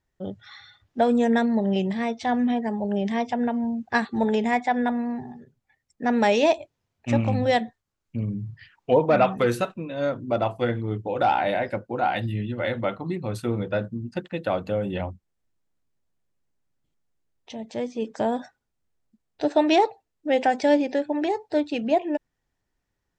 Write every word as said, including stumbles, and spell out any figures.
đâu như năm một nghìn hai trăm hay là một nghìn hai trăm năm à một nghìn hai trăm năm năm mấy ấy, Ừ. trước công nguyên. Ừ. Ủa bà đọc Ừ. về sách ờ, bà đọc về người cổ đại, Ai Cập cổ đại nhiều như vậy, bà có biết hồi xưa người ta thích cái trò chơi gì không? Trò chơi gì cơ? Tôi không biết. Về trò chơi thì tôi không biết, tôi chỉ biết